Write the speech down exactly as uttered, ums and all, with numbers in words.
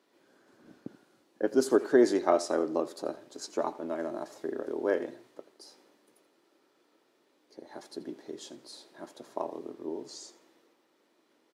If this were Crazy House, I would love to just drop a knight on f three right away, but okay, have to be patient, have to follow the rules.